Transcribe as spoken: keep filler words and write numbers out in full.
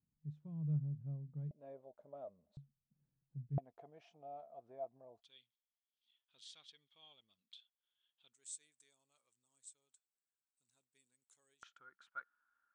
His father had held great naval commands, had been a commissioner of the Admiralty, had sat in Parliament, had received the honour of knighthood, and had been encouraged to expect